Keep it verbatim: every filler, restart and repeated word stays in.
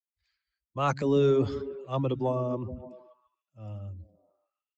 Makalu, Ahmed Ablam, um,